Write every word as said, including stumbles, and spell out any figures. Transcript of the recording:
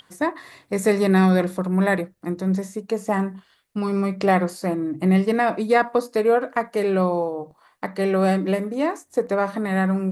es el llenado del formulario. Entonces sí que sean muy, muy claros en, en el llenado. Y ya posterior a que lo, a que lo en- le envías, se te va a generar un